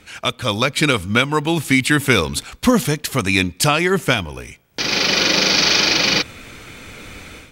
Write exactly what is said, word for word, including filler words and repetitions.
A collection of memorable feature films, perfect for the entire family.